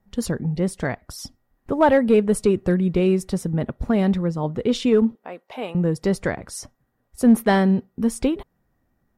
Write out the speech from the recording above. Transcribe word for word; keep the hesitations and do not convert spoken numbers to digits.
to certain districts. The letter gave the state thirty days to submit a plan to resolve the issue by paying those districts. Since then, the state